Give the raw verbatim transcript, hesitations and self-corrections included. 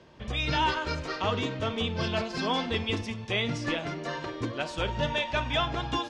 Mira, ahorita mismo es la razón de mi existencia. La suerte me cambió con tus